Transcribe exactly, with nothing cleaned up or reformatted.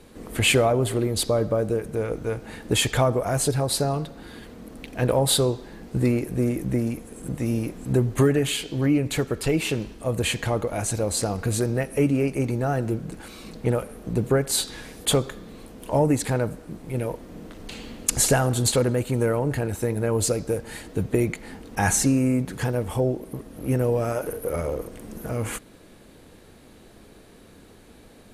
For sure, I was really inspired by the, the, the, the Chicago acid house sound, and also the, the, the, the, the British reinterpretation of the Chicago acid house sound. Because in eighty-eight, eighty-nine, the, you know, the Brits took all these kind of, you know, sounds and started making their own kind of thing. And there was like the, the big acid kind of whole, you know, uh, uh, uh,